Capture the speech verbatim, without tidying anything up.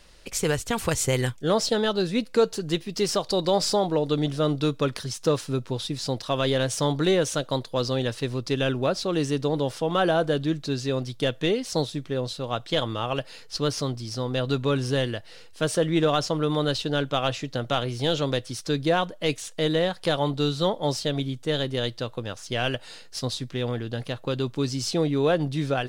avec Sébastien Foissel. L'ancien maire de Zuydcoote, député sortant d'Ensemble en deux mille vingt-deux, Paul Christophe veut poursuivre son travail à l'Assemblée. À cinquante-trois ans, il a fait voter la loi sur les aidants d'enfants malades, adultes et handicapés. Son suppléant sera Pierre Marle, soixante-dix ans, maire de Bolzel. Face à lui, le Rassemblement national parachute un Parisien, Jean-Baptiste Garde, ex-L R, quarante-deux ans, ancien militaire et directeur commercial. Son suppléant est le Dunkerquois d'opposition, Johan Duval.